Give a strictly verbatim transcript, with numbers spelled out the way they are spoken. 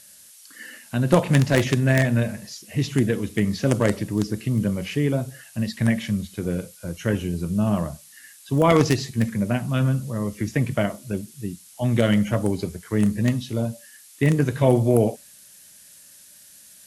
And the documentation there and the history that was being celebrated was the kingdom of Shila and its connections to the uh, treasures of Nara. So why was this significant at that moment? Well, if you think about the, the ongoing troubles of the Korean Peninsula, the end of the Cold War,